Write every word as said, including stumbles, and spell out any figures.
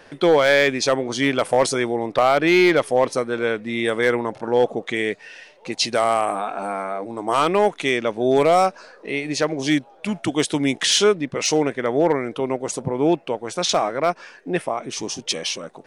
È, diciamo così, la forza dei volontari, la forza del, di avere una Proloco che, che ci dà uh, una mano, che lavora, e diciamo così tutto questo mix di persone che lavorano intorno a questo prodotto, a questa sagra, ne fa il suo successo, ecco.